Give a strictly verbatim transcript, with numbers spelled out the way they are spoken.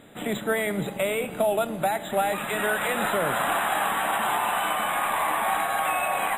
She screams A colon backslash enter insert.